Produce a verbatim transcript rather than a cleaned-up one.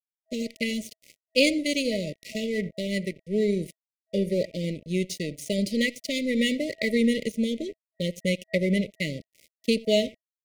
podcast and video powered by The Groove over on YouTube. So until next time, remember, every minute is mobile. Let's make every minute count. Keep well,